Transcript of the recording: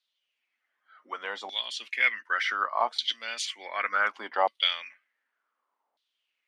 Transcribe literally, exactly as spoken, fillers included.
When there is a loss of cabin pressure, oxygen masks will automatically drop down.